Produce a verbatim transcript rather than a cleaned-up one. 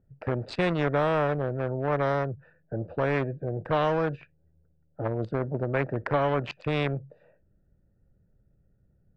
continued on and then went on and played in college. I was able to make a college team